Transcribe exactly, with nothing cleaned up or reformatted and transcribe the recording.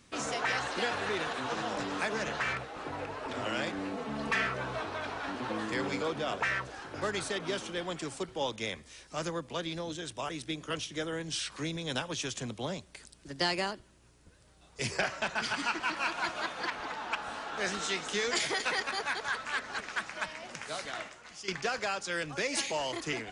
He said yes. You don't have to read it. I read it. All right. Here we go, Dolly. Bernie said yesterday I went to a football game. Uh, there were bloody noses, bodies being crunched together and screaming, and that was just in the blank. The dugout? Isn't she cute? Dugout. See, dugouts are in baseball teams.